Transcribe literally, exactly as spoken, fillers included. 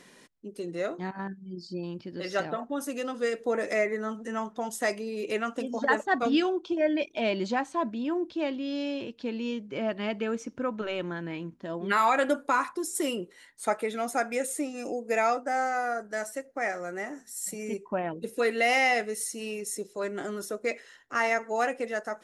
Entendeu? Ai, gente do Eles já céu. estão conseguindo ver, por ele não, ele não consegue, ele não tem Eles já coordenação. sabiam que ele, é, eles já sabiam que ele, que ele, é, né, deu esse problema, né? Então, Na hora do parto, sim. Só que eles não sabiam, assim, o grau da, da sequela, né? Se, sequela. se foi leve, se, se foi não não sei o quê. Aí agora que ele já está